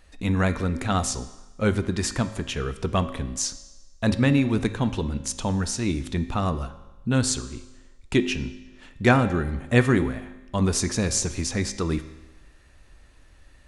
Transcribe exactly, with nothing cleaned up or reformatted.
in Raglan Castle over the discomfiture of the bumpkins, and many were the compliments Tom received in parlour, nursery, kitchen, guardroom, everywhere, on the success of his hastily